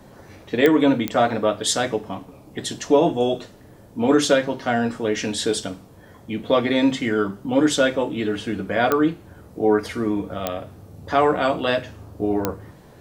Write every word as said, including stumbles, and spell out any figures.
Today we're going to be talking about the cycle pump. It's a twelve volt motorcycle tire inflation system. You plug it into your motorcycle either through the battery or through a power outlet or